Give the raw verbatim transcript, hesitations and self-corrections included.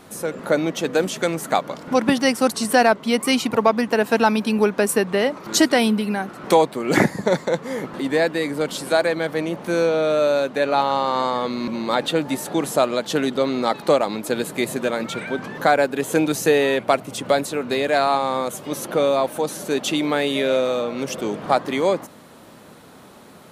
Că nu cedăm și că nu scapă. Vorbești de exorcizarea pieței și probabil te referi la mitingul P S D. Ce te-a indignat? Totul. Ideea de exorcizare mi-a venit de la acel discurs al acelui domn actor, am înțeles că este de la început, care adresându-se participanților de ieri a spus că au fost cei mai, nu știu, patrioți.